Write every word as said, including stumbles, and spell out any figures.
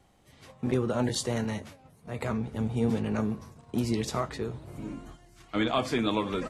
and be able to understand that, like, I'm, I'm human and I'm easy to talk to. I mean, I've seen a lot of the